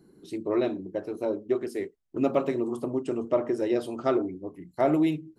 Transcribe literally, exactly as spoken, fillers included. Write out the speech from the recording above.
sin problema, ¿me cachas? O sea, yo qué sé, una parte que nos gusta mucho en los parques de allá son Halloween, ¿no? Que Halloween